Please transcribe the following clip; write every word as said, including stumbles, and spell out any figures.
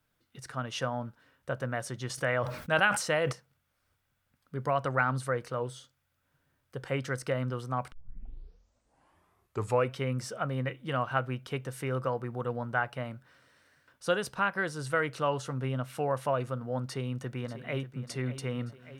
it's kind of shown that the message is stale. Now, that said, we brought the Rams very close. The Patriots game, there was an opportunity. The Vikings, I mean, you know, had we kicked a field goal, we would have won that game. So this Packers is very close from being a four or five and one team to being an eight and two team.